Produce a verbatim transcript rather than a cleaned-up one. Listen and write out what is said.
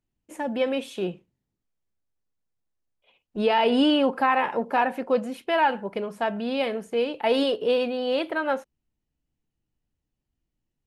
sabia mexer. E aí o cara, o cara ficou desesperado, porque não sabia, eu não sei. Aí ele entra na